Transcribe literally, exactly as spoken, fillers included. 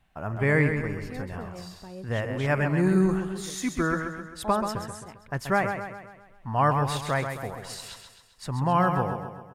I'm very pleased to announce that we have a new super sponsor. That's right, Marvel Strike Force. So Marvel